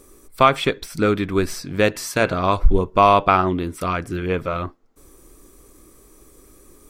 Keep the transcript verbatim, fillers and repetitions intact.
Five ships loaded with red cedar were bar-bound inside the river.